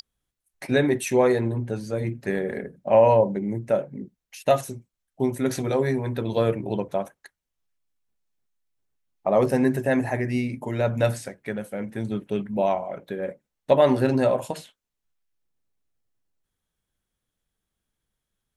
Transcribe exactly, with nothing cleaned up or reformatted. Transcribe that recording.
تلمت شويه ان انت ازاي ت... اه بان انت مش هتعرف تكون فليكسبل قوي وانت بتغير الاوضه بتاعتك. حلاوتها ان انت تعمل الحاجه دي كلها بنفسك كده، فاهم؟ تنزل تطبع ت... طبعا غير ان هي ارخص.